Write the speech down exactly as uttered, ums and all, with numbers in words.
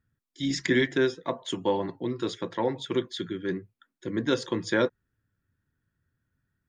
Dies gilt es abzubauen und das Vertrauen zurückzugewinnen, damit das Konzert